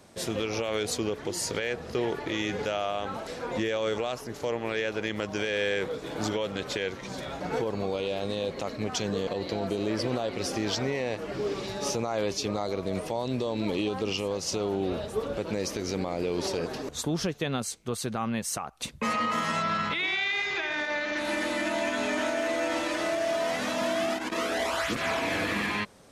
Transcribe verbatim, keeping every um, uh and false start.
se održavaju svuda po svetu i da je ovaj vlasnik Formula jedan ima dve zgodne ćerke. Formula jedan je takmičenje automobilizmu najprestižnije sa najvećim nagradnim fondom i održava se u petnaest zemalja u svetu. Slušajte nas do sedamnaest sati.